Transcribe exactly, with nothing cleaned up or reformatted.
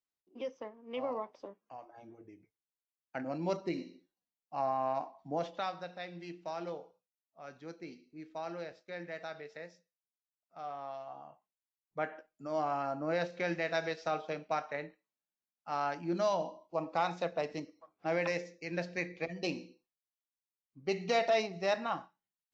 Yes, sir. Never uh, what, sir? Uh, MongoDB. And one more thing, uh, most of the time we follow, uh, Jyoti, we follow S Q L databases, uh, but no, uh, no S Q L database also important. Uh, you know, one concept, I think, nowadays industry trending, big data is there now.